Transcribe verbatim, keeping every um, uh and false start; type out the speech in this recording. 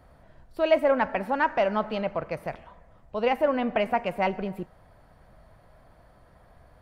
Suele ser una persona, pero no tiene por qué serlo. Podría ser una empresa que sea el principal